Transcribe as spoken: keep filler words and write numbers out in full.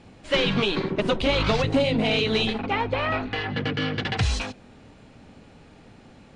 Save me. It's okay, go with him, Haley. Dada.